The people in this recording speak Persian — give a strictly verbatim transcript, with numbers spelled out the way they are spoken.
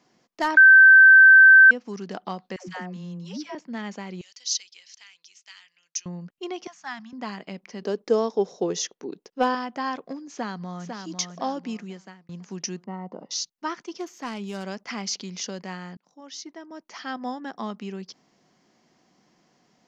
در ورود آب به زمین، یکی از نظریات شگفت‌انگیز در نجوم اینه که زمین در ابتدا داغ و خشک بود و در اون زمان, زمان هیچ آبی روی زمین وجود نداشت. وقتی که سیارات تشکیل شدن، خورشید ما تمام آبی رو